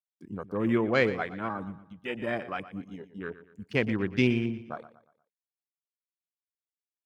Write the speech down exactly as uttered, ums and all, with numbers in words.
you know, throw you away. Like, nah, you, you did that. Like, you, you're, you're, you can't be redeemed. Like,